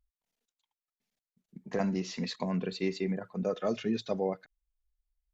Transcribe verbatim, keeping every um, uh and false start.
grandissimi scontri, sì, sì, mi raccontava. Tra l'altro io stavo a